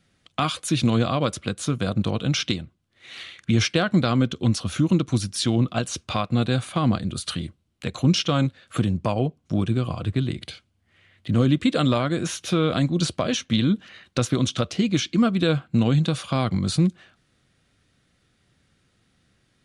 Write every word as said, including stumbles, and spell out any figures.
achtzig neue Arbeitsplätze werden dort entstehen. Wir stärken damit unsere führende Position als Partner der Pharmaindustrie. Der Grundstein für den Bau wurde gerade gelegt. Die neue Lipidanlage ist äh, ein gutes Beispiel, dass wir uns strategisch immer wieder neu hinterfragen müssen,